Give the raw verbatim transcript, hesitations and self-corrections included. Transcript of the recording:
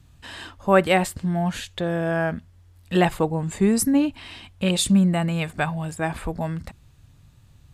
hogy ezt most ö, le fogom fűzni, és minden évben hozzá fogom